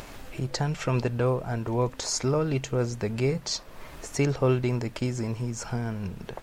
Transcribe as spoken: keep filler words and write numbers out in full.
He turned from the door and walked slowly towards the gate, still holding the keys in his hand.